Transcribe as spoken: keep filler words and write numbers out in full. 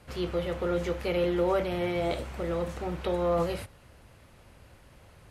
tipo c'è quello giocherellone, quello appunto che